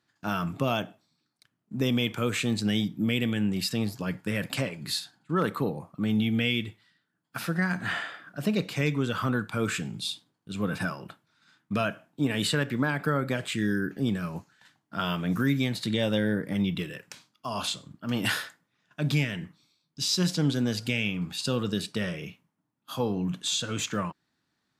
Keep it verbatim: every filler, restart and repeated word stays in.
Um, but they made potions and they made them in these things like they had kegs. It's really cool. I mean, you made, I forgot, I think a keg was a hundred potions is what it held. But, you know, you set up your macro, got your, you know, um, ingredients together and you did it. Awesome. I mean, again, the systems in this game still to this day hold so strong.